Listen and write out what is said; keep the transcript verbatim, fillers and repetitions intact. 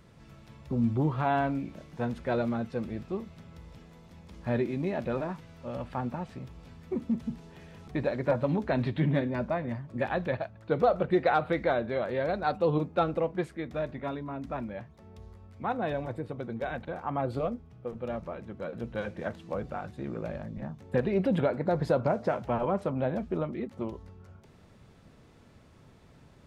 tumbuhan dan segala macam itu hari ini adalah uh, fantasi. Tidak kita temukan di dunia nyatanya, nggak ada. Coba pergi ke Afrika aja, ya kan? Atau hutan tropis kita di Kalimantan ya. Mana yang masih seperti nggak ada? Amazon beberapa juga sudah dieksploitasi wilayahnya. Jadi itu juga kita bisa baca bahwa sebenarnya film itu